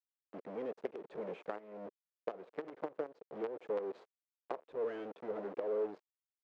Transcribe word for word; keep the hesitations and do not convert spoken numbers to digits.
You can win a ticket to an Australian cybersecurity conference of your choice, up to around two hundred dollars.